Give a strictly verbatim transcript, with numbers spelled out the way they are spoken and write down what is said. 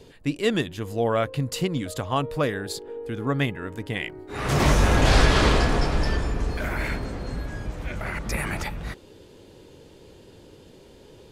The image of Laura continues to haunt players through the remainder of the game. Uh, uh, damn it.